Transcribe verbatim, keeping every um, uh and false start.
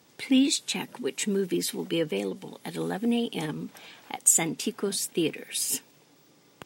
Please check which movies will be available at eleven a.m. at Santikos Theaters.